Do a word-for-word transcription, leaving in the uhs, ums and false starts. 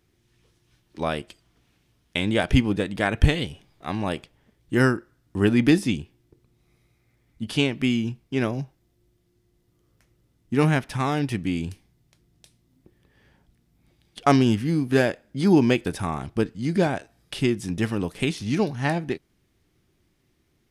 Like, and you got people that you got to pay. I'm like, you're really busy. You can't be, you know, you don't have time to be. I mean, if you that you will make the time, but you got kids in different locations. You don't have the